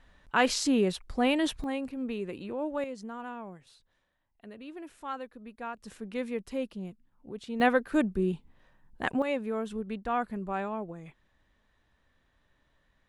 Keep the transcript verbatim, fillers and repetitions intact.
I see as plain as plain can be that your way is not ours, and that even if Father could be got to forgive your taking it, which he never could be, that way of yours would be darkened by our way.